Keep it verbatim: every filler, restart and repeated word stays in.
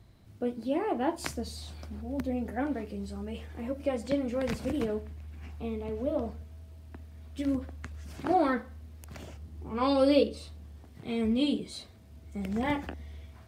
But yeah, that's the Smoldering Groundbreaking Zombie. I hope you guys did enjoy this video, and I will do more on all of these, and these, and that,